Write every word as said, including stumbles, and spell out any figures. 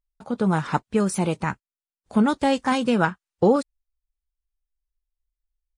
ことが発表された。この大会では、オー